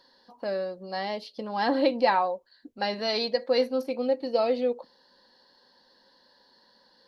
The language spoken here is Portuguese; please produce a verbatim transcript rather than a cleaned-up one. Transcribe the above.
né, acho que não é legal. Mas aí depois no segundo episódio